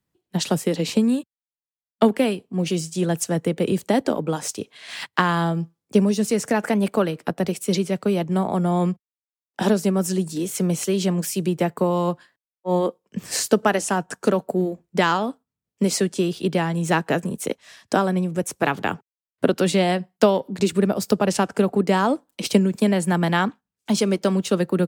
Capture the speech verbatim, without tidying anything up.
Našla si řešení? OK, můžeš sdílet své tipy i v této oblasti. A těch možností je zkrátka několik. A tady chci říct jako jedno, ono hrozně moc lidí si myslí, že musí být jako o sto padesát kroků dál, než jsou ti jejich ideální zákazníci. To ale není vůbec pravda. Protože to, když budeme o sto padesát kroků dál, ještě nutně neznamená, že my tomu člověku